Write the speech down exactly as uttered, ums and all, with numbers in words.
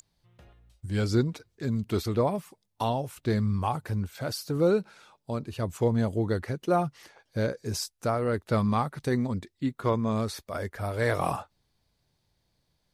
Wir sind in Düsseldorf auf dem Markenfestival und ich habe vor mir Roger Kettler. Er ist Director Marketing und E-Commerce bei Carrera.